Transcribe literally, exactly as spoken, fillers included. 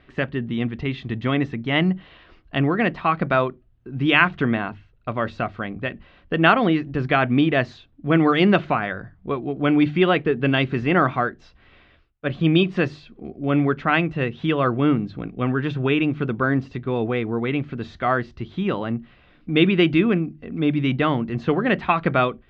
accepted the invitation to join us again. And we're going to talk about the aftermath of our suffering, that that not only does God meet us when we're in the fire, when we feel like the, the knife is in our hearts, but he meets us when we're trying to heal our wounds, when, when we're just waiting for the burns to go away. We're waiting for the scars to heal. And maybe they do and maybe they don't. And so we're going to talk about